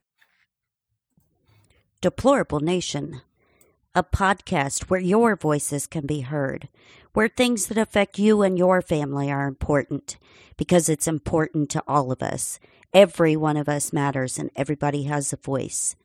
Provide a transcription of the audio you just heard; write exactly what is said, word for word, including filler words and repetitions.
Deplorable Nation, a podcast where your voices can be heard, where things that affect you and your family are important, because it's important to all of us. Every one of us matters, and everybody has a voice.